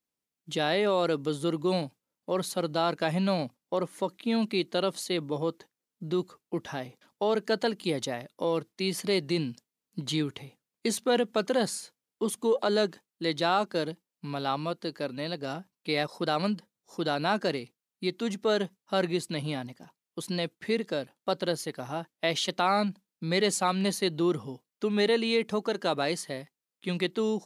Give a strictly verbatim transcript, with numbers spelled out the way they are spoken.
جائے اور بزرگوں اور سردار کاہنوں اور فقیوں کی طرف سے بہت دکھ اٹھائے اور قتل کیا جائے اور تیسرے دن جی اٹھے۔ اس پر پطرس اس کو الگ لے جا کر ملامت کرنے لگا کہ اے خداوند، خدا نہ کرے یہ تجھ پر ہرگز نہیں آنے کا۔ اس نے پھر کر پطرس سے کہا، اے شیطان، میرے سامنے سے دور ہو، تو میرے لیے ٹھوکر کا باعث ہے، کیونکہ تو